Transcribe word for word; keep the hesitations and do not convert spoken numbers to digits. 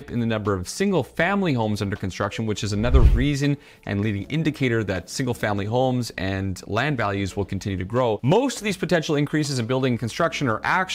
in the number of single-family homes under construction, which is another reason and leading indicator that single-family homes and land values will continue to grow. Most of these potential increases in building construction are actually